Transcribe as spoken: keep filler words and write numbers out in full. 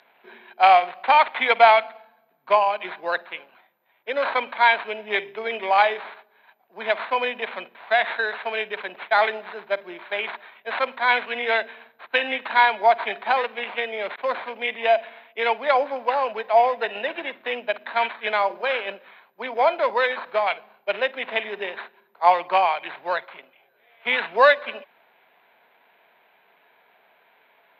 uh, talk to you about God is working. You know, sometimes when we are doing life, we have so many different pressures, so many different challenges that we face. And sometimes when you're spending time watching television, you know, social media, you know, we're overwhelmed with all the negative things that comes in our way. And we wonder, where is God? But let me tell you this, our God is working. He is working.